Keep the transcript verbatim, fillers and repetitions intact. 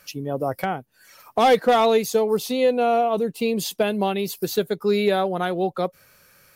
gmail dot com. All right, Crowley. So we're seeing uh, other teams spend money. Specifically, uh, when I woke up